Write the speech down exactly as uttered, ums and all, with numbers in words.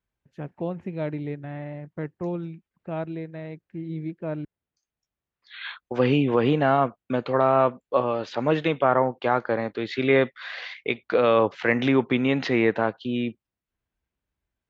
अच्छा, कौन सी गाड़ी लेना है, पेट्रोल कार लेना है कि ईवी कार? वही वही ना, मैं थोड़ा अ, समझ नहीं पा रहा हूँ क्या करें, तो इसीलिए एक फ्रेंडली ओपिनियन चाहिए था कि